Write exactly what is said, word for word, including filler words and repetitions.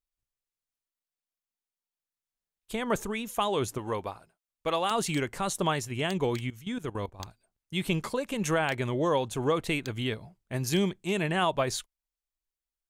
Camera three follows the robot, but allows you to customize the angle you view the robot. You can click and drag in the world to rotate the view, and zoom in and out by